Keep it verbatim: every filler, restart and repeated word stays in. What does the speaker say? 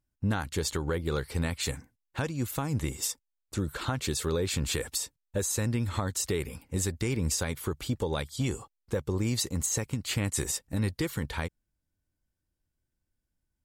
not just a regular connection. How do you find these? Through conscious relationships. Ascending Hearts Dating is a dating site for people like you that believes in second chances and a different type